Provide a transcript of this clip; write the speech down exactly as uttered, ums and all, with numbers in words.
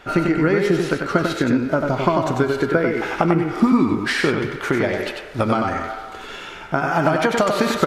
I think it raises the question at the heart of this debate. I mean, who should create the money? Uh, and I just ask this question.